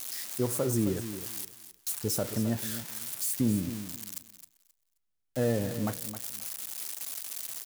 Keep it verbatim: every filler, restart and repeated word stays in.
eu fazia. Você sabe que a minha... Sim. É, mas...